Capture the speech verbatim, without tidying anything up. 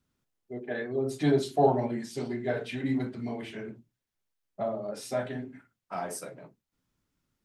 Okay, let's do this formally. So we got Judy with the motion. Uh, second, I second.